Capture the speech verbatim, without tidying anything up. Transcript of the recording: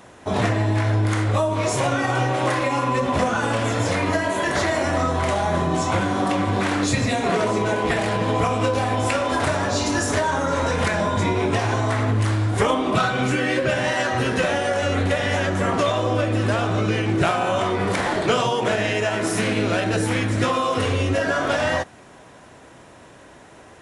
The streets go